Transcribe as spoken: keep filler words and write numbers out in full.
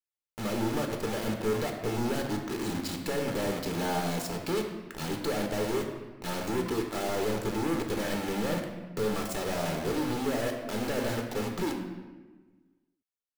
maklumat berkenaan produk perlulah diperincikan dan jelas. Okey, ha, itu antara ha, dua ha, yang kedua berkenaan dengan pemasaran. Jadi bila anda dah komplit